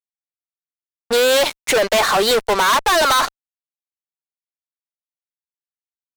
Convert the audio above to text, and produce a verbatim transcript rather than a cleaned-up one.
你准备好应付麻烦了吗？